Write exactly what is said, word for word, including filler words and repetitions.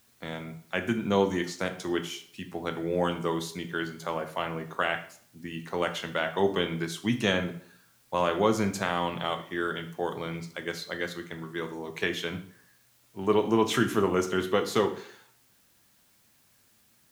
And I didn't know the extent to which people had worn those sneakers until I finally cracked the collection back open this weekend while I was in town out here in Portland. I guess I guess we can reveal the location. A little little treat for the listeners. But so